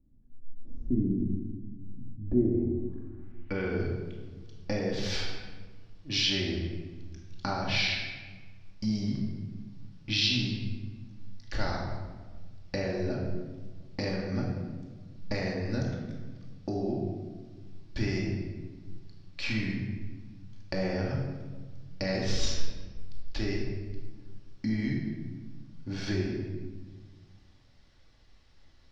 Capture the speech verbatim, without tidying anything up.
C, D, E, F, G, H, I, J, K, L, M, N, O, P, Q, R, S, T, U, V.